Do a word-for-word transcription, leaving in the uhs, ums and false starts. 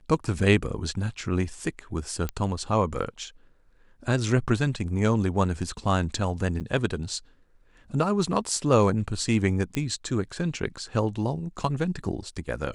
Doctor Weber was naturally thick with Sir Thomas Hawerburch, as representing the only one of his clientele then in evidence, and I was not slow in perceiving that these two eccentrics held long conventicles together.